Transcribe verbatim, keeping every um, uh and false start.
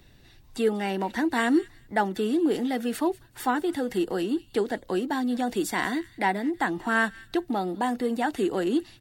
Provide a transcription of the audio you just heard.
Chiều ngày một tháng tám, đồng chí Nguyễn Lê Vi Phúc, Phó Bí thư Thị ủy, Chủ tịch Ủy ban Nhân dân thị xã đã đến tặng hoa chúc mừng Ban tuyên giáo Thị ủy